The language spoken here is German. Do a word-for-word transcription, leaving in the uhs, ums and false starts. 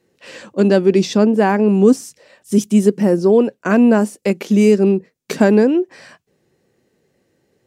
Und da würde ich schon sagen, muss sich diese Person anders erklären können.